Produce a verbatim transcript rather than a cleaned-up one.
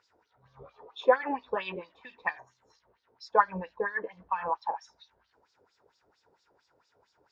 Sharon was trained in two tests, starting with third and final test.